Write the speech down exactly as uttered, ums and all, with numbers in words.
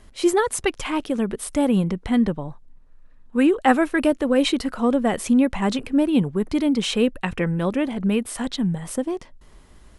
She's not spectacular but steady and dependable. Will you ever forget the way she took hold of that senior pageant committee and whipped it into shape after Mildred had made such a mess of it?